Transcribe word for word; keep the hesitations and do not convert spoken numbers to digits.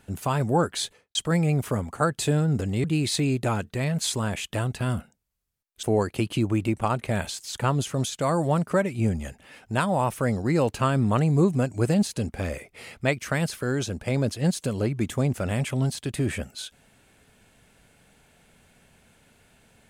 and five works, springing from cartoon the new D C dot dance slash downtown. For K Q E D Podcasts comes from Star One Credit Union, now offering real-time money movement with Instant Pay. Make transfers and payments instantly between financial institutions.